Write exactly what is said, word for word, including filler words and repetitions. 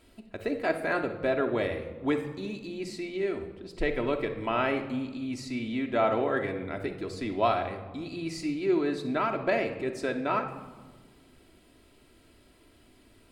I think I found a better way with E E C U. Just take a look at my E E C U dot org and I think you'll see why. E E C U is not a bank. It's a not